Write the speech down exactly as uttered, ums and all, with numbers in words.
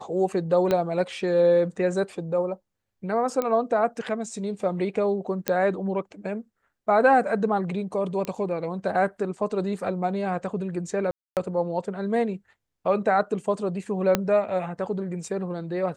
حقوق في الدولة، مالكش امتيازات في الدولة. انما مثلا لو انت قعدت خمس سنين في امريكا وكنت قاعد امورك تمام، بعدها هتقدم على الجرين كارد وهتاخدها. لو انت قعدت الفترة دي في المانيا هتاخد الجنسية الألمانية وتبقى مواطن الماني. لو انت قعدت الفترة دي في هولندا آه، هتاخد الجنسية الهولندية